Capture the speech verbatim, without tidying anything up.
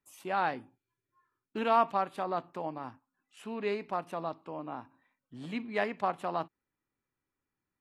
Siyah. Irak'ı parçalattı ona. Suriye'yi parçalattı ona. Libya'yı parçalattı.